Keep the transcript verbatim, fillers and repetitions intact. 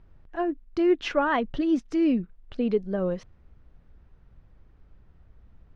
Oh, do try, please do, pleaded Lois.